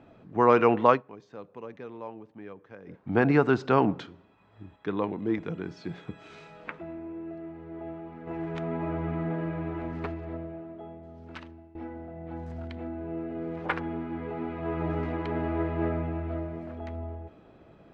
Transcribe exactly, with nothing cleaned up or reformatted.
where I don't like myself, but I get along with me okay. Many others don't get along with me, that is. Yeah.